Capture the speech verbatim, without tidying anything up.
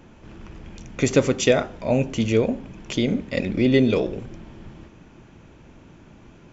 Christopher Chia Ong Tjoe Kim and Willin Low